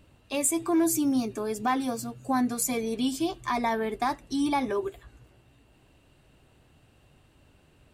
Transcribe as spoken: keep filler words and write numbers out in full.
Ese conocimiento es valioso cuando se dirige a la verdad y la logra.